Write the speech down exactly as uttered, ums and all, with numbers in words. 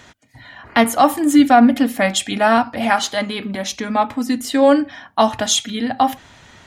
Als offensiver Mittelfeldspieler beherrscht er neben der Stürmerposition auch das Spiel auf